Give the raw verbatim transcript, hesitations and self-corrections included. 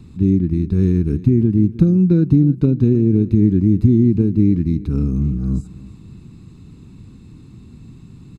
dilly dere dilly tung da dim da dere dilly dere dilly tung.